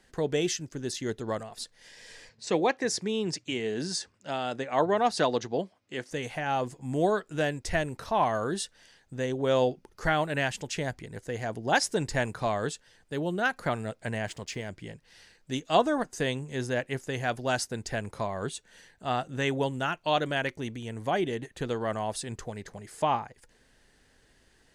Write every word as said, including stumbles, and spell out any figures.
probation for this year at the runoffs. So what this means is uh, they are runoffs eligible. If they have more than ten cars, they will crown a national champion. If they have less than ten cars, they will not crown a, a national champion. The other thing is that if they have less than ten cars, uh, they will not automatically be invited to the runoffs in twenty twenty-five.